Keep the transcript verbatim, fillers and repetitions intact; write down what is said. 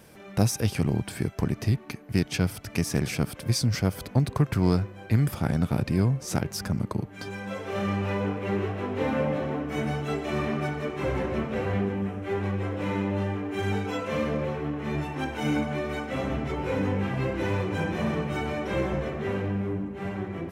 Das Echolot für Politik, Wirtschaft, Gesellschaft, Wissenschaft und Kultur im Freien Radio Salzkammergut.